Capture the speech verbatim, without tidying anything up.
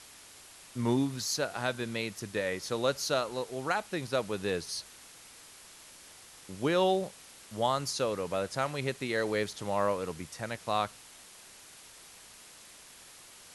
moves have been made today. So let's uh, we'll wrap things up with this. Will Juan Soto, by the time we hit the airwaves tomorrow, it'll be ten o'clock